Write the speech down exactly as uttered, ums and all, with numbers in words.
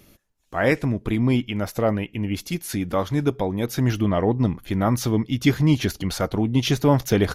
Поэтому прямые иностранные инвестиции должны дополняться международным, финансовым и техническим сотрудничеством в целях